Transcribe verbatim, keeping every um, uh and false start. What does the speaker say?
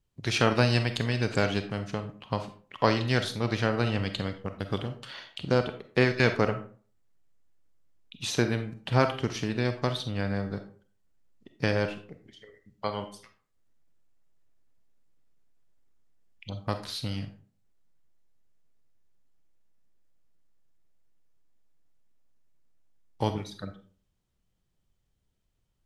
Dışarıdan yemek yemeyi de tercih etmem şu an. Haf- ayın yarısında dışarıdan yemek yemek zorunda kalıyorum. Gider evde yaparım. İstediğim her tür şeyi de yaparsın yani evde. Eğer bana olur. Ya, haklısın ya. O da sıkıntı.